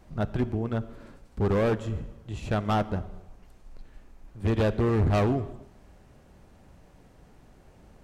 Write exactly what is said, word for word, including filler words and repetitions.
na tribuna por ordem de chamada. Vereador Raul.